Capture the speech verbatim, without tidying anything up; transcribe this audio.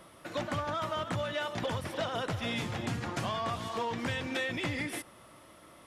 Ko plava boja postati, ako mene nisi